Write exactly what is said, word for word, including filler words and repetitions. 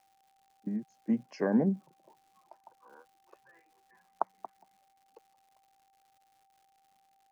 Do you speak German?